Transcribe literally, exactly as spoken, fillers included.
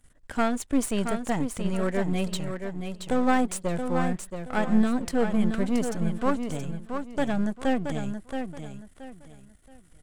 Cause precedes effect in the order of nature. The lights, therefore, ought not to have been produced on the fourth day, but on the third day.